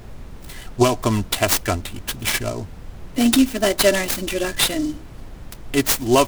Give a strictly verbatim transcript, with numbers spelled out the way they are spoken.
Welcome, Tess Gunty, to the show. Thank you for that generous introduction. It's lovely